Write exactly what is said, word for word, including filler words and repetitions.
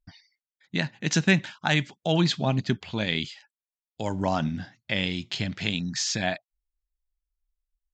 Yeah, it's a thing. I've always wanted to play or run a campaign set